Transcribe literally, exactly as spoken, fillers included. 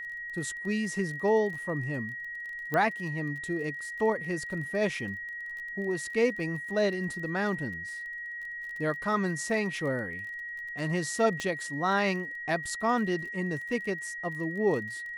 to squeeze his gold from him, racking him to extort his confession, who escaping fled into the mountains, their common sanctuary, and his subjects lying absconded in the thickets of the woods,